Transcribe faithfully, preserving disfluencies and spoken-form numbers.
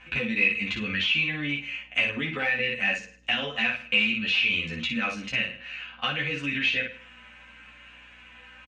pivoted into a machinery and rebranded as L F A Machines in two thousand ten. Under his leadership,